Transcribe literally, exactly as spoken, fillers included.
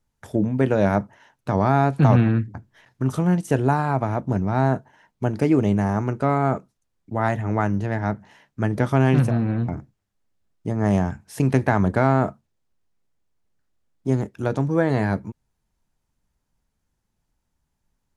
ทุ้มไปเลยอะครับแต่ว่าอืเต่าทองอะมมันค่อนข้างที่จะล่าบอะครับเหมือนว่ามันก็อยู่ในน้ำมันก็ว่ายทั้งวันใช่ไหมครับมันก็ค่อนข้างที่จะอืมอืมอ่ะยังไงอะสิ่งต่างๆมันก็ยังไงเราต้องพูดว่ายังไงครับ